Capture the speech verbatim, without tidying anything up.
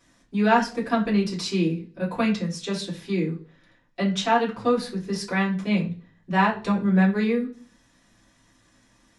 You asked the company to tea, acquaintance just a few, and chatted close with this grand thing, that don't remember you?